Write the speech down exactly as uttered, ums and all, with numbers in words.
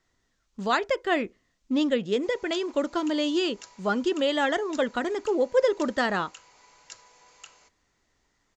வாழ்த்துக்கள்! நீங்கள் எந்த பிணையும் கொடுக்காமலேயே வங்கி மேலாளர் உங்கள் கடனுக்கு ஒப்புதல் கொடுத்தாரா?